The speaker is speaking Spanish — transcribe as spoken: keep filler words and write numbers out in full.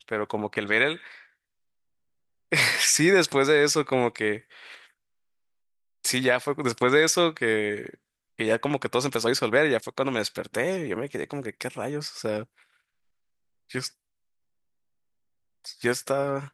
pero como que el ver el, sí, después de eso, como que, sí, ya fue después de eso que, que ya como que todo se empezó a disolver, y ya fue cuando me desperté, y yo me quedé como que, ¿qué rayos? O sea, yo, yo estaba...